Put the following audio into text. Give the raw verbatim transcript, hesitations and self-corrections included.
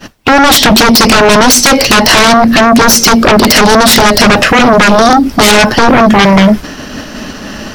Bruno studierte Germanistik, Latein, Anglistik und italienische Literatur in Berlin, Neapel und London.